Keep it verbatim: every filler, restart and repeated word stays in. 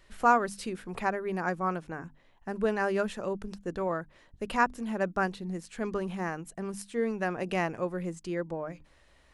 Flowers, too, from Katerina Ivanovna, and when Alyosha opened the door, the captain had a bunch in his trembling hands and was strewing them again over his dear boy.